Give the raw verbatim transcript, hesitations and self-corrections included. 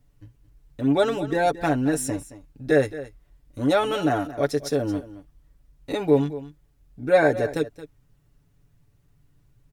Mbono mu biara pan ne se de nyaw no na ɔkyekyere no. Embom bra jata